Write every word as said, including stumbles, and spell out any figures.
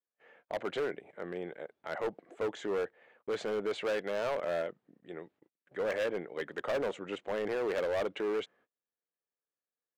opportunity. I mean, I hope folks who are listening to this right now, uh, you know, go ahead and, like the Cardinals were just playing here. We had a lot of tourists